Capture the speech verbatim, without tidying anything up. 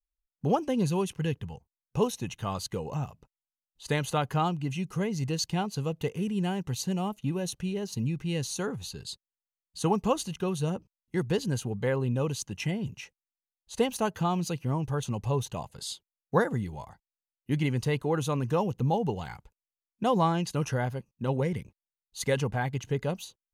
But one thing is always predictable. Postage costs go up. Stamps dot com gives you crazy discounts of up to eighty-nine percent off U S P S and U P S services. So when postage goes up, your business will barely notice the change. Stamps dot com is like your own personal post office, wherever you are. You can even take orders on the go with the mobile app. No lines, no traffic, no waiting. Schedule package pickups,